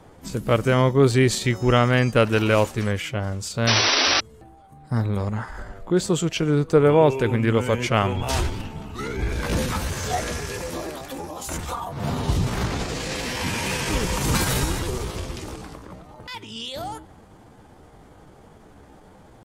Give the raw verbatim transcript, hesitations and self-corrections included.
Se partiamo così sicuramente ha delle ottime chance, eh. Allora, questo succede tutte le volte, quindi lo facciamo.